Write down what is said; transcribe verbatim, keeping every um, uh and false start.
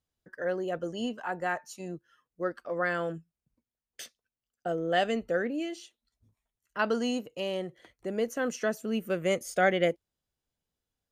early. I believe I got to work around eleven thirty-ish, I believe, and the midterm stress relief event started at